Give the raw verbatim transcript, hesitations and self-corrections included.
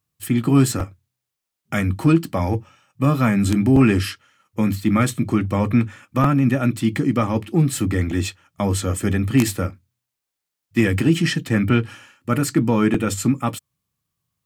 viel größer. Ein Kultbau war rein symbolisch, und die meisten Kultbauten waren in der Antike überhaupt unzugänglich, außer für den Priester. Der griechische Tempel war das Gebäude, das zum Abs